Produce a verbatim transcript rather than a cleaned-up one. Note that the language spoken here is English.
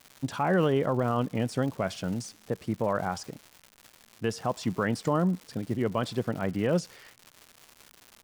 entirely around answering questions that people are asking. This helps you brainstorm. It's going to give you a bunch of different ideas.